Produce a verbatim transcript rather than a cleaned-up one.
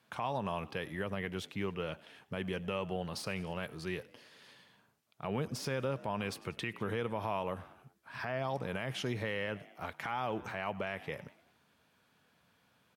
calling on it that year. I think I just killed a, maybe a double and a single, and that was it. I went and set up on this particular head of a holler, howled, and actually had a coyote howl back at me.